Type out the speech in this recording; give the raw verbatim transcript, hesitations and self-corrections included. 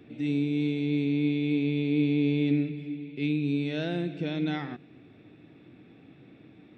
الدين إياك نعبد